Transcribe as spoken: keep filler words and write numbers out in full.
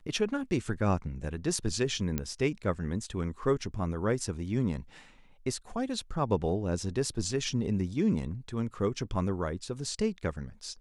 It should not be forgotten that a disposition in the state governments to encroach upon the rights of the Union is quite as probable as a disposition in the Union to encroach upon the rights of the state governments.